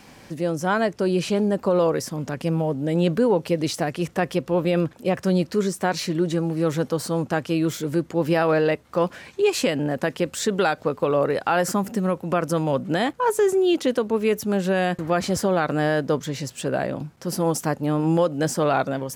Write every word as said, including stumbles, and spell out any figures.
Związane to jesienne kolory są takie modne. Nie było kiedyś takich, takie powiem, jak to niektórzy starsi ludzie mówią, że to są takie już wypłowiałe lekko, jesienne, takie przyblakłe kolory, ale są w tym roku bardzo modne, a ze zniczy to powiedzmy, że właśnie solarne dobrze się sprzedają. To są ostatnio modne solarne.